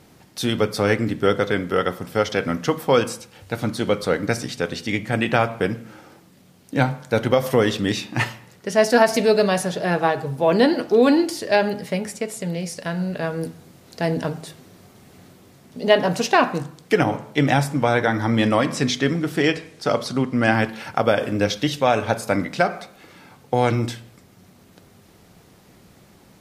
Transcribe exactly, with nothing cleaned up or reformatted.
zu überzeugen, die Bürgerinnen und Bürger von Förstetten und Schupfholst davon zu überzeugen, dass ich der richtige Kandidat bin. Ja, darüber freue ich mich. Das heißt, du hast die Bürgermeisterwahl gewonnen und ähm, fängst jetzt demnächst an, ähm, dein Amt, in dein Amt zu starten. Genau. Im ersten Wahlgang haben mir neunzehn Stimmen gefehlt zur absoluten Mehrheit, aber in der Stichwahl hat es dann geklappt und